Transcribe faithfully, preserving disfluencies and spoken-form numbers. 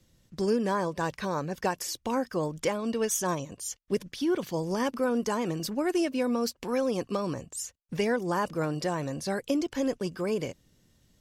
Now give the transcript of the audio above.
Blue Nile dot com have got sparkle down to a science with beautiful lab-grown diamonds worthy of your most brilliant moments. Their lab-grown diamonds are independently graded.